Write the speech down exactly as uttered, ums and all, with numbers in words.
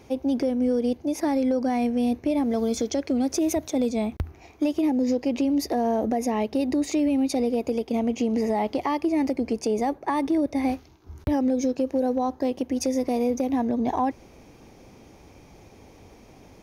इतनी गर्मी हो रही है, इतने सारे लोग आए हुए हैं। फिर हम लोगों ने सोचा क्यों ना छः सब चले जाएं। लेकिन हम लोगों के ड्रीम्स बाज़ार के दूसरे वे में चले गए थे, लेकिन हमें ड्रीम्स बाज़ार के आगे जाना था क्योंकि चेज़ अब आगे होता है। हम लोग जो कि पूरा वॉक करके पीछे से गए थे, देन हम लोग ने और